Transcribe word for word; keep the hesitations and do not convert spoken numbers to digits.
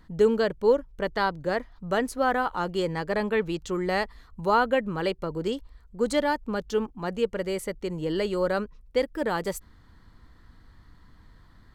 துங்கர்பூர், பிரதாப்கர், பன்ஸ்வாரா ஆகிய நகரங்கள் வீற்றுள்ள வாகட் மலைப்பகுதி, குஜராத் மற்றும் மத்தியப் பிரதேசத்தின் எல்லையோரம் தெற்கு ராஜஸ்.